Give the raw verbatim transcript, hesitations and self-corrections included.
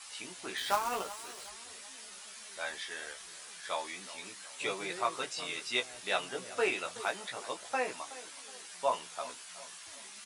廷慧杀了自己，但是邵云亭却为他和姐姐两人备了盘缠和快马，放他们